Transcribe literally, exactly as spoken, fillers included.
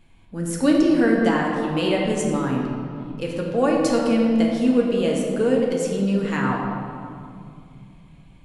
When Squinty heard that, he made up his mind. If the boy took him, then he would be as good as he knew how.